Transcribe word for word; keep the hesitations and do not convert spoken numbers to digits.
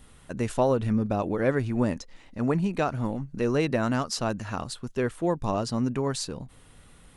They followed him about wherever he went, and when he got home, they lay down outside the house with their forepaws on the door sill.